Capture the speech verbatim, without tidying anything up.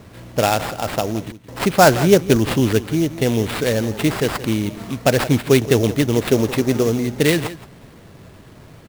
traz à saúde. Se fazia pelo SUS aqui, temos é, notícias que parece que foi interrompido no seu motivo em dois mil e treze,